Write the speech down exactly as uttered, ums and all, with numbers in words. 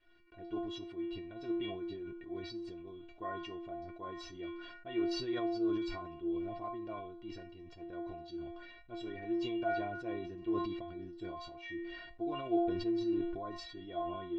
还多不舒服一天。那这个病我觉得我也是只能够乖乖就范，那乖乖吃药。那有吃了药之后就差很多，那发病到第三天才得到控制哦。那所以还是建议大家在人多的地方还是最好少去。不过呢，我本身是不爱吃药，然后也